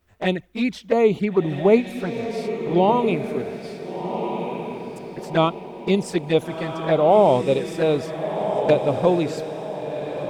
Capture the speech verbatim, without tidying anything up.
And each day he would wait for this, longing for this. It's not insignificant at all that it says that the Holy Spirit